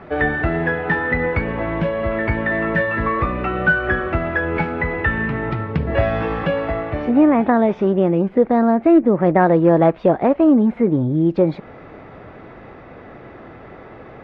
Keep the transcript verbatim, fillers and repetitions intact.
时间来到了十一点零四分了，再度回到了 You Live Show F M 零四点一正式。